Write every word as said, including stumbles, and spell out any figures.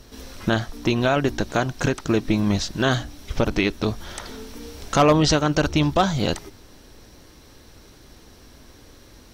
Nah, tinggal ditekan create clipping mesh. Nah, seperti itu. Kalau misalkan tertimpa ya